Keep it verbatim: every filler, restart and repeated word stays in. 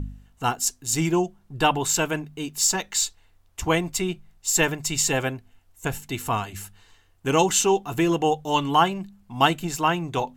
That's zero seven seven eight six, twenty, seventy-seven, fifty-five. They're also available online, mikeys line dot